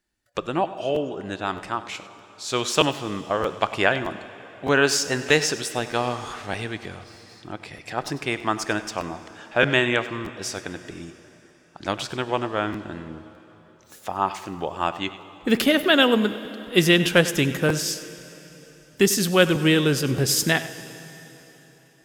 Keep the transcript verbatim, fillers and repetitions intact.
But they're not all in the damn capsule. So some of them are at Bucky Island. Whereas in this, it was like, oh, right, here we go. Okay, Captain Caveman's going to turn up. How many of them is there going to be? And they're just going to run around and faff and what have you. The caveman element is interesting because this is where the realism has snapped.